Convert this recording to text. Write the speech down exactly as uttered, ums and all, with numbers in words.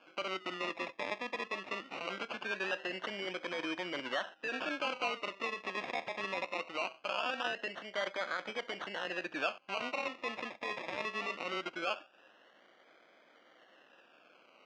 സംരക്ഷിച്ചുകൊണ്ടുള്ള pension നിയമത്തിന് രൂപം നൽകുക, പെൻഷൻകാർക്കായി പ്രത്യേക ചികിത്സാ പദ്ധതി നടപ്പാക്കുക, പ്രായമായ പെൻഷൻകാർക്ക് അധിക പെൻഷൻ അനുവദിക്കുക, വൺ റാങ്ക് പെൻഷൻ സ്റ്റേറ്റ് ആനുകൂല്യം അനുവദിക്കുക,